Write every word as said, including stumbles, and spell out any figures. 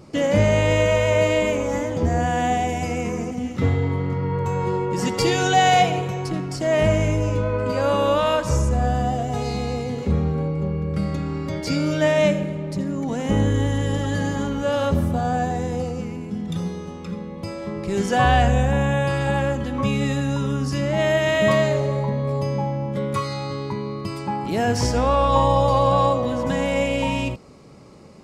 Day and night. Is it too late to take your side? Too late to win the fight? 'Cause I heard the music your soul